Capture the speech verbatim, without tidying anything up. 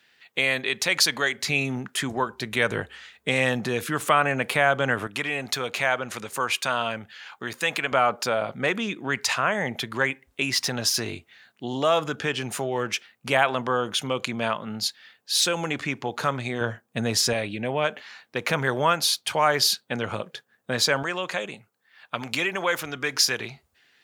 And it takes a great team to work together. And if you're finding a cabin or if you're getting into a cabin for the first time, or you're thinking about uh, maybe retiring to Great East Tennessee, love the Pigeon Forge, Gatlinburg, Smoky Mountains. So many people come here and they say, you know what? They come here once, twice, and they're hooked. And they say, I'm relocating. I'm getting away from the big city.